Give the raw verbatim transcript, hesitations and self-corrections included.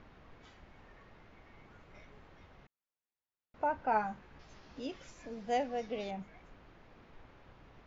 Пока. X the в игре.